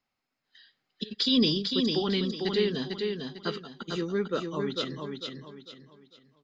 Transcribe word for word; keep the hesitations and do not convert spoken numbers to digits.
Ikene was born in Kaduna, of Yoruba origin.